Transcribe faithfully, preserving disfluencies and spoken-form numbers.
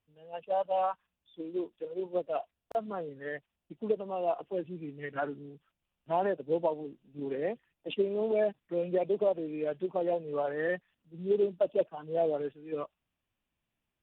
နိုင်ငံခြားသားဆိုလို့ကျွန်တော်တို့ဘက်ကသတ်မှတ်ရင်လည်းဒီကုလသမဂ္ဂအဖွဲ့အစည်းတွေနဲ့ဒါတွေကိုနားနဲ့သဘောပေါက်ဖို့လိုတယ်အချိန်လုံးပဲဒုက္ခဒုက္ခတွေကဒုက္ခရောက်နေပါတယ်ဒီမျိုးတွေပတ်သက်ခံနေရပါတယ်ဆိုပြီးတော့